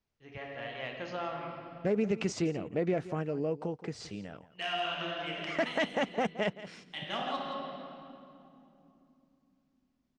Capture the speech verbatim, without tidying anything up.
To get that, yeah, because um. Maybe the casino. Maybe I find a local casino. No, no, no. And don't.